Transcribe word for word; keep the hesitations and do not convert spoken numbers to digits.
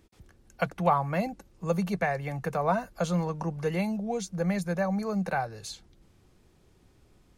Actualment, la Viquipèdia en català és en el grup de llengües de més de deu mil entrades.